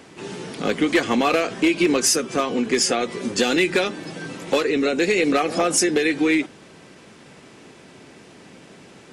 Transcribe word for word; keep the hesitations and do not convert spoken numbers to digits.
क्योंकि हमारा एक ही मकसद था उनके साथ जाने का। और इमरान देखें, इमरान खान से मेरे कोई